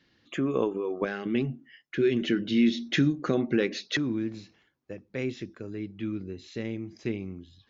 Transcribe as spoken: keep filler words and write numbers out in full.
too overwhelming to introduce two complex tools that basically do the same things.